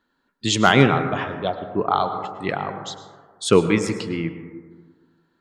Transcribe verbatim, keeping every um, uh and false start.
تجمعيهم على البحر بيعطوا two hours three hours so basically